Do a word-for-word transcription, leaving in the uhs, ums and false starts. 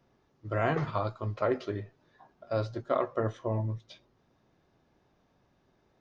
Brian hung on tightly as the car performed.